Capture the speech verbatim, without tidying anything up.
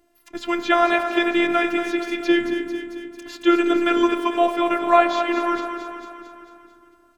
It's when John F. Kennedy in nineteen sixty-two stood in the middle of the football field at Rice University